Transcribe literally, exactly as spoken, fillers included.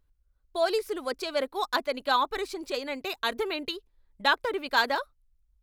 పోలీసులు వచ్చేవరకు అతనికి ఆపరేషన్ చేయనంటే అర్థమేంటి? డాక్టరువి కాదా?